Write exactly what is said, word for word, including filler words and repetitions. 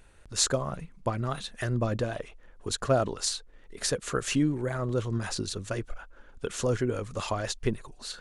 The sky, by night and by day, was cloudless, except for a few round little masses of vapour that floated over the highest pinnacles.